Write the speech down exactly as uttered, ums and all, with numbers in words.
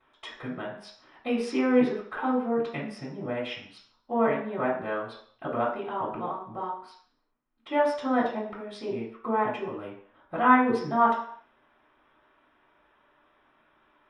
to commence a series of covert insinuations or innuendos about the oblong box, just to let him perceive gradually that I was not